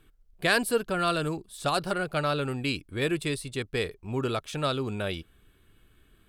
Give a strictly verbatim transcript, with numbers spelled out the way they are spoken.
Cancer కణాలను సాధారణ కణాల నుండి వేరు చేసి చెప్పే మూడు లక్షణాలు ఉన్నాయి.